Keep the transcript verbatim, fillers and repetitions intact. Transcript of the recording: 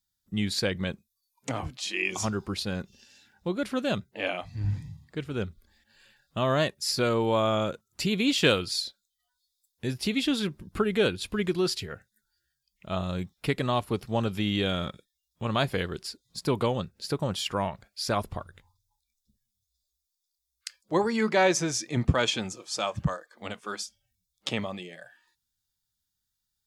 news segment. Oh, jeez. one hundred percent. Well, good for them. Yeah. Good for them. All right. So, uh, T V shows. The T V shows are pretty good. It's a pretty good list here. Uh, kicking off with one of the uh, one of my favorites. Still going. Still going strong. South Park. What were you guys' impressions of South Park when it first came on the air?